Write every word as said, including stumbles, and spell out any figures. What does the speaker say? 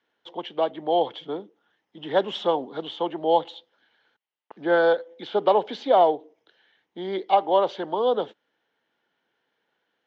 quantidade de mortes, né? E de redução, redução de mortes. É, isso é dado oficial. E agora, a semana,